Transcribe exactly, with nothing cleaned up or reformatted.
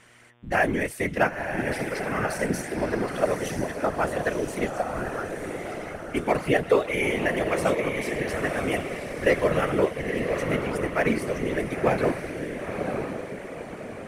daño, etcétera. Y nosotros con OnaSense hemos demostrado que somos capaces de reducir esta problemática. Y por cierto, eh, el año pasado, creo que es interesante también recordarlo, en el Cosmetics de París dos mil veinticuatro,